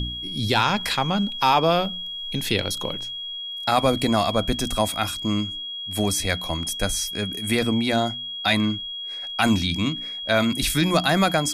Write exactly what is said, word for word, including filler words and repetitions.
Ja, kann man, aber in faires Gold. Aber genau, aber bitte darauf achten, wo es herkommt. Das äh, wäre mir ein Anliegen. Ähm, ich will nur einmal ganz